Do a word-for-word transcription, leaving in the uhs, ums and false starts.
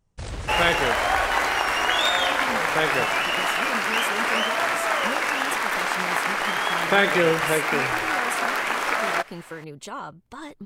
Thank you. Thank you. Thank you. Thank you. Looking for a new job, but